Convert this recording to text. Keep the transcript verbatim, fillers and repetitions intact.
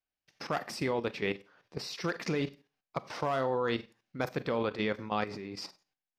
Praxeology, the strictly a priori methodology of Mises.